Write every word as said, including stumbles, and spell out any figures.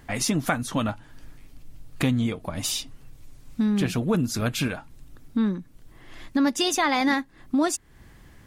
百姓犯错呢，跟你有关系。嗯，这是问责制啊。嗯，那么接下来呢，摩西